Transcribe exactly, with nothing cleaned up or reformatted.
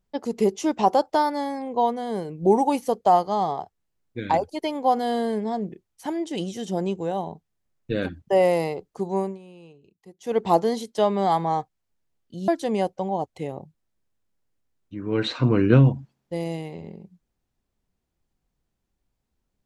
그 대출 받았다는 거는 모르고 있었다가 예, 알게 된 거는 한 삼 주, 이 주 전이고요. 예, 그때 그분이 대출을 받은 시점은 아마 이월쯤이었던 것 같아요. 이월, 삼월요? 네.